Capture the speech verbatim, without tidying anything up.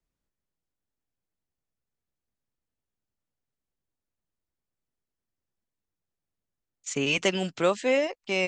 Sí, tengo un profe que